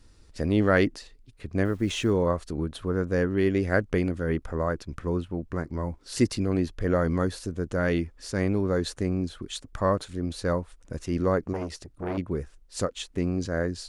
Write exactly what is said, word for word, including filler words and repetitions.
At any rate, he could never be sure afterwards whether there really had been a very polite and plausible Blackmore, sitting on his pillow most of the day, saying all those things which the part of himself that he liked least agreed with, such things as,